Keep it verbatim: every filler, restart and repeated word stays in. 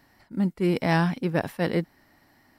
Men det er i hvert fald et